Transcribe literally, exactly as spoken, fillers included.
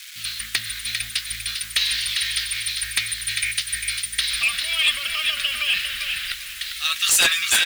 Acum ai libertatea T V. Atât să